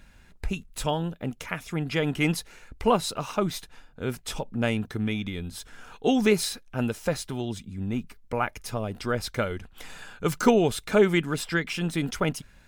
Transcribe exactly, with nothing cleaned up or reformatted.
Pete Tong and Catherine Jenkins, plus a host of top-name comedians. All this and the festival's unique black tie dress code. Of course, COVID restrictions in twenty